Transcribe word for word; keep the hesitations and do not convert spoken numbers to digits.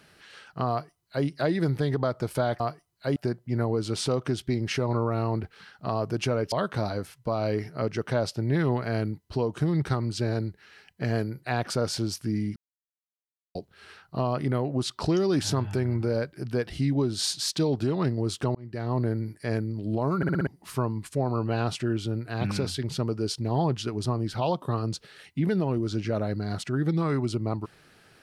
Uh, I, I even think about the fact uh, I, that, you know, as Ahsoka's being shown around uh, the Jedi Archive by uh, Jocasta Nu, and Plo Koon comes in and accesses the, uh, you know, it was clearly something that that he was still doing, was going down and, and learning from former masters and accessing mm. some of this knowledge that was on these holocrons, even though he was a Jedi Master, even though he was a member